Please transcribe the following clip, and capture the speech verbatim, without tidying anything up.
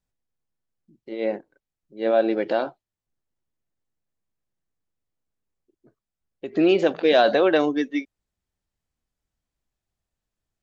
ये ये वाली बेटा। इतनी सबको याद है वो डेमोक्रेसी।